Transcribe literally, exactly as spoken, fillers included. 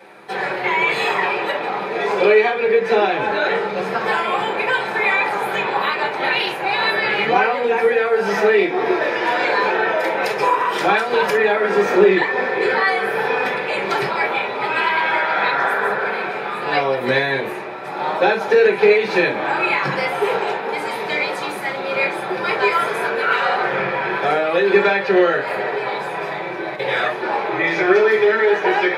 So are you having a good time? No, we got three hours of sleep. I got three. Why only three hours of sleep? Why only three hours of sleep? Because it was working, and then I had to practice this morning. Oh man, that's dedication. Oh yeah, this, this is thirty-two centimeters. Might be onto something now. All right, let me get back to work. He's really nervous, Mister